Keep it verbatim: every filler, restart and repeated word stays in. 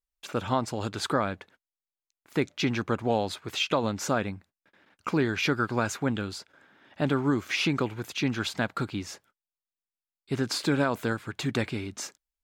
that Hansel had described. Thick gingerbread walls with Stollen siding, clear sugar glass windows, and a roof shingled with ginger snap cookies. It had stood out there for two decades,